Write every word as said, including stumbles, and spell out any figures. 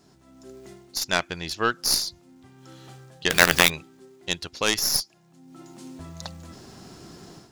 snapping these verts, getting everything into place.